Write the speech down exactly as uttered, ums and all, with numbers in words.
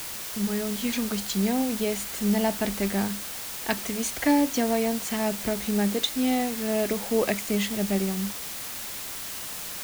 Moją dzisiejszą gościnią jest Nela Partega, aktywistka działająca proklimatycznie w ruchu Extinction Rebellion.